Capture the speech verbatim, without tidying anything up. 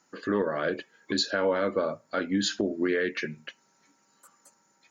Fluoride is however a useful reagent.